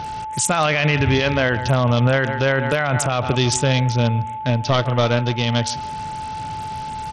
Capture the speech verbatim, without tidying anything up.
it's not like I need to be in there telling them. They're they're they're on top of these things and and talking about end of game execution.